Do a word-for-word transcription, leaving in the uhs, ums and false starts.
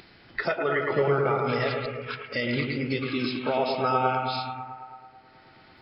cutlery corner dot net, and you can get these cross knives